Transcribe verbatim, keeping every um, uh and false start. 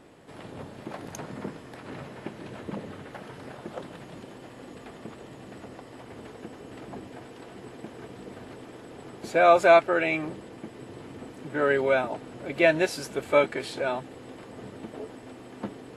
Cell's operating very well. Again, this is the focus cell.